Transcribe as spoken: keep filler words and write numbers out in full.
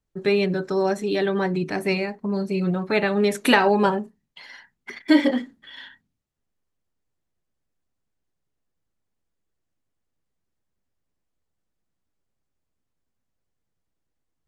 pidiendo todo así a lo maldita sea, como si uno fuera un esclavo más.